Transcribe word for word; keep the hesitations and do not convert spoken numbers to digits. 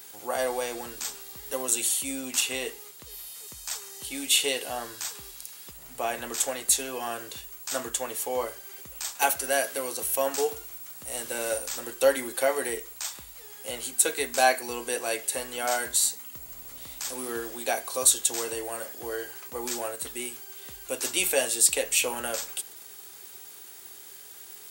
right away when there was a huge hit, huge hit um, by number twenty-two on number twenty-four. After that, there was a fumble, and uh, number thirty recovered it, and he took it back a little bit, like ten yards, and we were we got closer to where they wanted, where where we wanted to be, but the defense just kept showing up.